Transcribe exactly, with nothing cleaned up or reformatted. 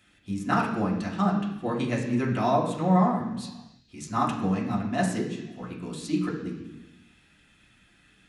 He's not going to hunt, for he has neither dogs nor arms. He's not going on a message, for he goes secretly.